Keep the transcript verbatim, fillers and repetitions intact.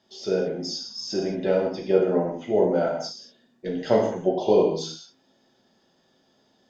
settings, sitting down together on floor mats in comfortable clothes.